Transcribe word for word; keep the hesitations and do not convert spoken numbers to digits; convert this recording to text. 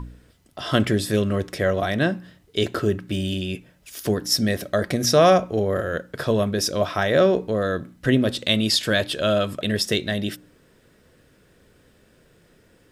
Huntersville, North Carolina. It could be Fort Smith, Arkansas, or Columbus, Ohio, or pretty much any stretch of Interstate ninety.